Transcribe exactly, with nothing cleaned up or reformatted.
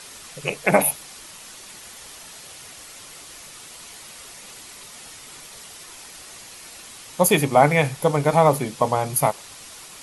ก็สี่สิบล้านไงก็มันก็เท่ากับสี่ประมาณสาม